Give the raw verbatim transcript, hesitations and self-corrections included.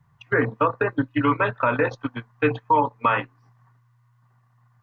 Situé à une vingtaine de kilomètres à l'est de Thetford Mines.